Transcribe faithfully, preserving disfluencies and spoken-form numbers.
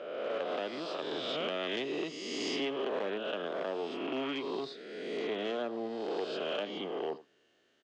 ciento cuarenta mercados públicos generan un porcentaje importante